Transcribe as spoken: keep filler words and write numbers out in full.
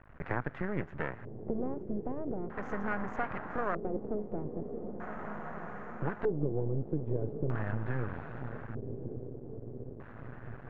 the cafeteria today. The lost and found office is on the second floor by the post office. What does the woman suggest the man do?